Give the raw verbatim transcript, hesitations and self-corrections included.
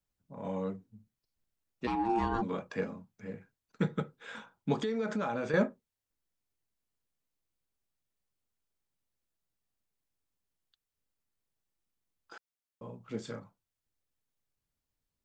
어, 게임인 것 같아요. 네. 뭐 게임 같은 거 안 하세요? 어, 그렇죠.